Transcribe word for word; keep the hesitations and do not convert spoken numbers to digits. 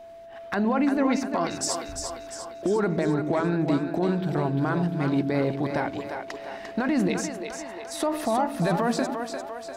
And what is the response? Urbem quam dicunt Romam melibe putavi. Notice this. So far, the verses